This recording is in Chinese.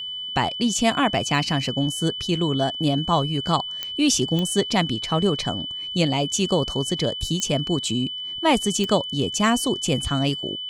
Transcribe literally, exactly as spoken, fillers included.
百一千二百家上市公司披露了年报预告，预喜公司占比超六成，引来机构投资者提前布局，外资机构也加速建仓 A 股。